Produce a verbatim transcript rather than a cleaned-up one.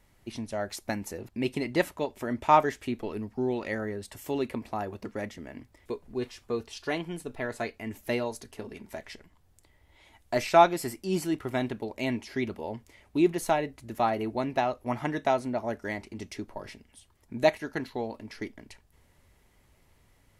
Medications are expensive, making it difficult for impoverished people in rural areas to fully comply with the regimen, but which both strengthens the parasite and fails to kill the infection. As Chagas is easily preventable and treatable, we have decided to divide a one hundred thousand dollars grant into two portions: vector control and treatment.